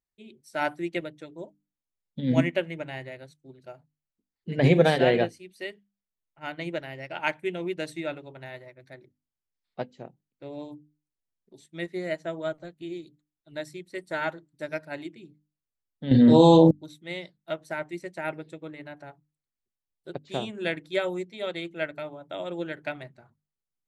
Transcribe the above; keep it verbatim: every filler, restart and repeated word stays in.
कि सातवीं के बच्चों को हम्म मॉनिटर नहीं बनाया जाएगा स्कूल का, नहीं लेकिन बनाया सर जाएगा। नसीब से हाँ नहीं बनाया जाएगा, आठवीं नौवीं दसवीं वालों को बनाया जाएगा खाली। अच्छा तो उसमें फिर ऐसा हुआ था कि नसीब से चार जगह खाली थी, हम्म तो उसमें अब सातवीं से चार बच्चों को लेना था, तो अच्छा तीन लड़कियां हुई थी और एक लड़का हुआ था, और वो लड़का मैं था।